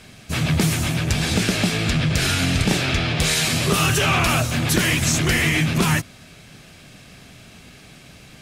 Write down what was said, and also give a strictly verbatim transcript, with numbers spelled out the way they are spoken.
Murder takes me by